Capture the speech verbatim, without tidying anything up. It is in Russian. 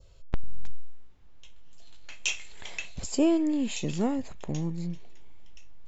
все они исчезают в полдень